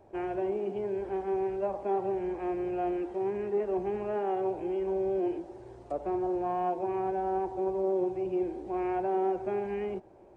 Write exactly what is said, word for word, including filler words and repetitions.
عليهم أأنذرتهم أم لم تنذرهم لا يؤمنون ختم الله على قلوبهم وعلى سمعهم